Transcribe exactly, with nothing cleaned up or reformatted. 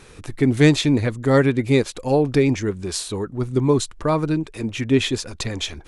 The Convention have guarded against all danger of this sort with the most provident and judicious attention.